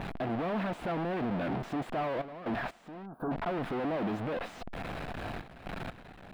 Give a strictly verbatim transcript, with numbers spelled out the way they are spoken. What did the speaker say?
and well hast thou made in them, since thou alarm hast seen so powerful a light as this.